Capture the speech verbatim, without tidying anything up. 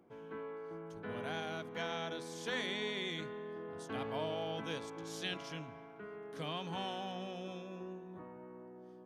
To what I've gotta say, and stop all this dissension. Come home.